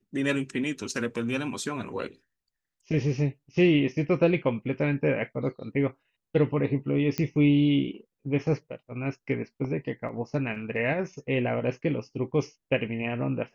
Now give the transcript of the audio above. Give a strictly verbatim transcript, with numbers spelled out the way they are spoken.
dinero infinito, se le perdía la emoción al juego. Sí, sí, sí. Sí, estoy total y completamente de acuerdo contigo. Pero, por ejemplo, yo sí fui de esas personas que después de que acabó San Andreas, eh, la verdad es que los trucos terminaron de